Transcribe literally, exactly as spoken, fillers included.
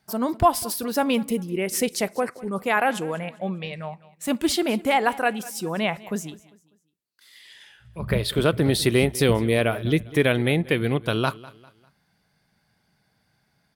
Non posso assolutamente dire se c'è qualcuno che ha ragione o meno, semplicemente è la tradizione, è così. Ok, scusatemi il silenzio, mi era letteralmente venuta la